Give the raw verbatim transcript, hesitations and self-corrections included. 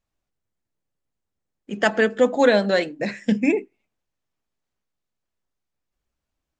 E tá pre- procurando ainda.